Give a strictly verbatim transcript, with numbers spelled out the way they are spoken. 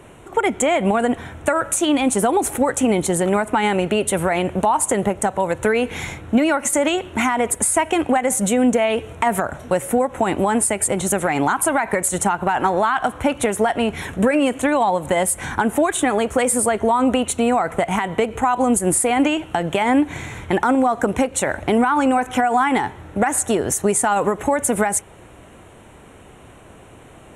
Look what it did. More than thirteen inches, almost fourteen inches in North Miami Beach of rain. Boston picked up over three. New York City had its second wettest June day ever with four point one six inches of rain. Lots of records to talk about and a lot of pictures. Let me bring you through all of this. Unfortunately, places like Long Beach, New York that had big problems in Sandy, again, an unwelcome picture. In Raleigh, North Carolina, rescues. We saw reports of rescues.